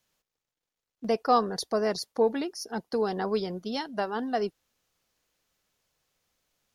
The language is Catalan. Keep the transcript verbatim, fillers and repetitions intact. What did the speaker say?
De com els poders públics actuen avui en dia davant la difícil situació.